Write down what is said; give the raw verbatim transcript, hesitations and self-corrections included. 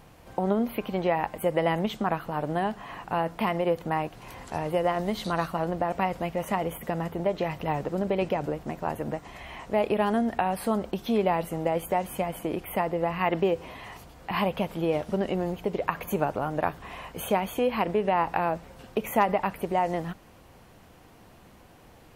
onun fikrincə zədələnmiş maraqlarını ə, təmir etmək, ə, zədələnmiş maraqlarını bərpa etmək və s. istiqamətində cəhdlərdir. Bunu belə qəbul etmək lazımdır. Və İranın ə, son iki il ərzində istər siyasi, iqtisadi və hərbi hərəkətliyi, bunu ümumilikdə bir aktiv adlandıraq. Siyasi, hərbi və ə, iqtisadi aktivlərinin